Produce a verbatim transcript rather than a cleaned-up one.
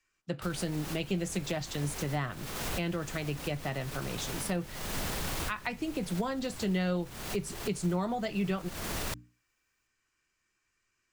the person making the suggestions to them and or trying to get that information. So I, I think it's one, just to know it's it's normal that you don't